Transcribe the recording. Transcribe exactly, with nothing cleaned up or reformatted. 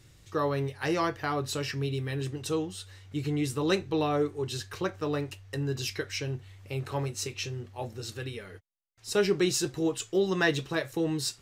growing A I-powered social media management tools, you can use the link below or just click the link in the description and comment section of this video. SocialBeast supports all the major platforms